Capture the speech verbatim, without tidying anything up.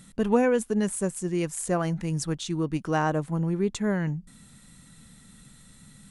But where is the necessity of selling things which you will be glad of when we return?